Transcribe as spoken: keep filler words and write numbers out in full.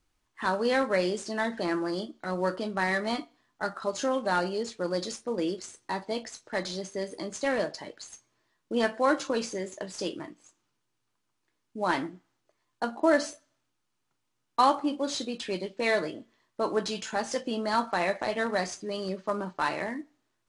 how we are raised in our family, our work environment, our cultural values, religious beliefs, ethics, prejudices, and stereotypes. We have four choices of statements. One, of course, all people should be treated fairly, but would you trust a female firefighter rescuing you from a fire?